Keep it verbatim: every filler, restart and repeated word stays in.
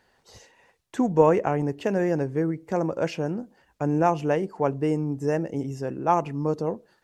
Two boys are in a canoe on a very calm ocean on a large lake while behind them is a large motor